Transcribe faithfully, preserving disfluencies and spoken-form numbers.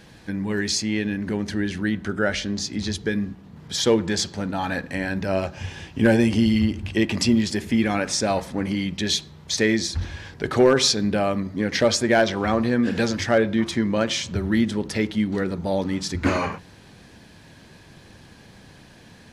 and where he's seeing and going through his read progressions. He's just been so disciplined on it, and uh, you know, I think he it continues to feed on itself when he just stays the course and um, you know, trusts the guys around him. It doesn't try to do too much. The reads will take you where the ball needs to go.